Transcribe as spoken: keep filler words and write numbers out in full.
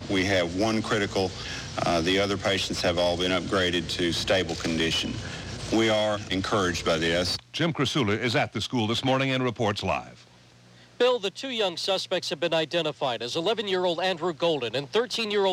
We have one critical. Uh, the other patients have all been upgraded to stable condition. We are encouraged by this. Jim Krasula is at the school this morning and reports live. Bill, the two young suspects have been identified as eleven-year-old Andrew Golden and thirteen-year-old